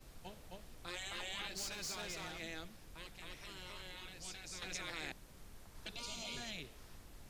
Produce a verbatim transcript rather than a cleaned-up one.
what it says I am. I can have what it says I am. It doesn't